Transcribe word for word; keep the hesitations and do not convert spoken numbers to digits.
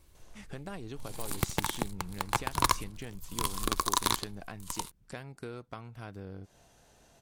恒大也是怀抱一个息事宁人，加上前阵子又有那个国中生的案件，干哥帮他的